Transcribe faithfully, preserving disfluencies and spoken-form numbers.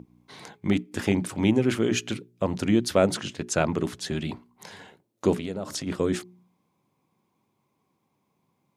mit den Kindern von meiner Schwester am dreiundzwanzigsten Dezember auf Zürich. Gehen Weihnachtseinkäufe.